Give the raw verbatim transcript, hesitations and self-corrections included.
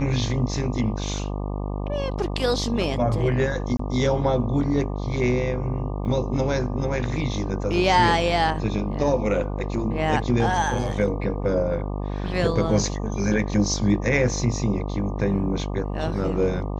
uns vinte centímetros. É porque eles metem. Uma agulha, e, e é uma agulha que é. Uma, não, é não é rígida, estás yeah, a perceber? Yeah, Ou seja, yeah. dobra, aquilo, yeah. aquilo é decorável, que é para, é para conseguir fazer aquilo subir. É, sim, sim, aquilo tem um aspecto é nada.